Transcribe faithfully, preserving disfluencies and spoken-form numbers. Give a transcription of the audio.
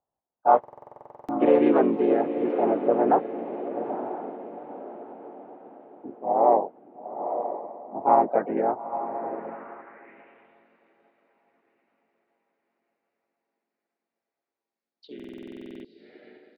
Gravy बनती है, इसका मतलब है ना। हाँ कट गया।